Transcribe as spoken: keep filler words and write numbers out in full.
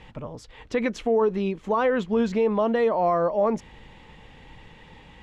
Tickets for the Flyers Blues game Monday are on